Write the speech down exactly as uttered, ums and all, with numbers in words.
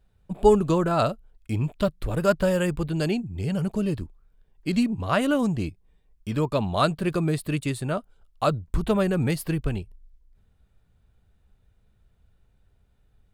Compound గోడ ఇంత త్వరగా తయారైపోతుందని నేను అనుకోలేదు! ఇది మాయలా ఉంది! ఇది ఒక మాంత్రిక మేస్త్రి చేసిన అద్భుతమైన మేస్త్రీ పని.